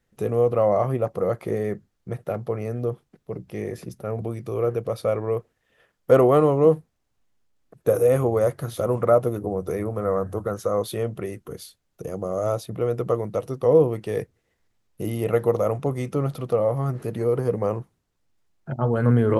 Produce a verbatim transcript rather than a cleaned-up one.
este nuevo trabajo y las pruebas que me están poniendo, porque sí están un poquito duras de pasar, bro. Pero bueno, bro, te dejo, voy a descansar un rato, que como te digo, me levanto cansado siempre y pues te llamaba simplemente para contarte todo, porque y recordar un poquito nuestros trabajos anteriores, hermano. Ah, bueno, mi bro.